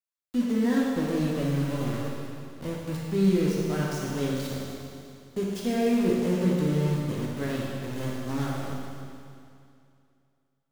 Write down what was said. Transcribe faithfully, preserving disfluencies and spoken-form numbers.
He did not believe anymore, and for three years of observation, that Carrie would ever do anything great for that line.